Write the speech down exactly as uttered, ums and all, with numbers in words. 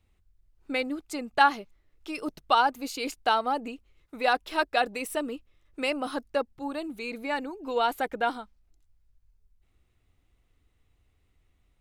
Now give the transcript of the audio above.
ਮੈਨੂੰ ਚਿੰਤਾ ਹੈ ਕੀ ਉਤਪਾਦ ਵਿਸ਼ੇਸ਼ਤਾਵਾਂ ਦੀ ਵਿਆਖਿਆ ਕਰਦੇ ਸਮੇਂ ਮੈਂ ਮਹੱਤਵਪੂਰਨ ਵੇਰਵਿਆਂ ਨੂੰ ਗੁਆ ਸਕਦਾ ਹਾਂ।